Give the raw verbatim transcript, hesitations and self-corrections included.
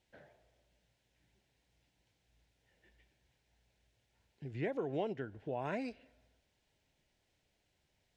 Have you ever wondered why?